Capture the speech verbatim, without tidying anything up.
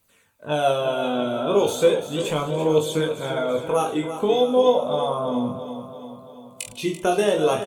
Ehm, rosse, diciamo rosse, ehm, tra il Como, uhm, Cittadella